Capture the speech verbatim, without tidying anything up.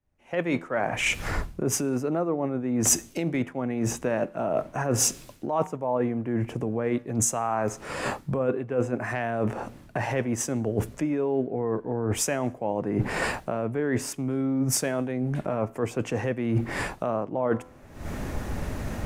Heavy crash. This is another one of these M B twenties that uh, has lots of volume due to the weight and size, but it doesn't have a heavy cymbal feel or, or sound quality. Uh, very smooth sounding uh, for such a heavy, uh, large